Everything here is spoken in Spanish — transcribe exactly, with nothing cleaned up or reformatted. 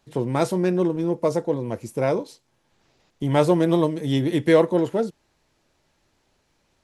pues más o menos lo mismo pasa con los magistrados y más o menos lo, y, y peor con los jueces.